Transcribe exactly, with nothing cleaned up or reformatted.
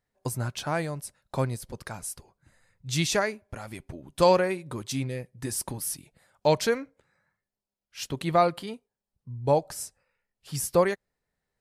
oznaczając koniec podcastu. Dzisiaj prawie półtorej godziny dyskusji. O czym? Sztuki walki, boks, historia